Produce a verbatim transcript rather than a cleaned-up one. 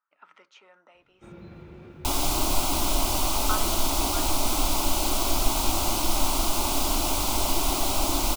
of the Churn Babies.